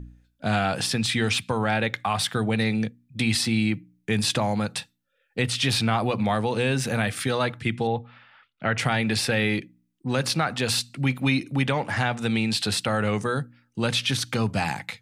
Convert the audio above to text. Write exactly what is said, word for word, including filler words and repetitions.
uh, since your sporadic Oscar-winning D C installment. It's just not what Marvel is, and I feel like people are trying to say, let's not just we we we don't have the means to start over. Let's just go back.